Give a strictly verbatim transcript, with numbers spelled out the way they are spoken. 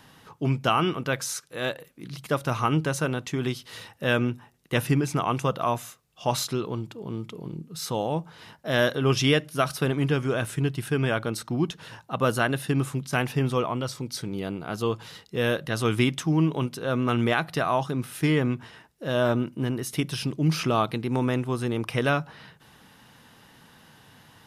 um dann, und das äh, liegt auf der Hand, dass er natürlich, ähm, der Film ist eine Antwort auf Hostel und, und, und Saw. Äh, Laugier sagt zwar in einem Interview, er findet die Filme ja ganz gut, aber seine Filme, sein Film soll anders funktionieren. Also äh, der soll wehtun und äh, man merkt ja auch im Film äh, einen ästhetischen Umschlag in dem Moment, wo sie in dem Keller